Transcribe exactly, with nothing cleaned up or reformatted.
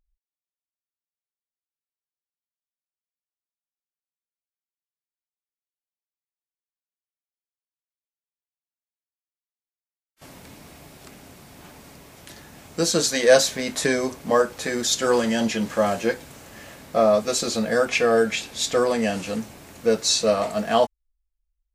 This is the S V two Mark two Stirling engine project. Uh, this is an air-charged Stirling engine that's uh, an alpha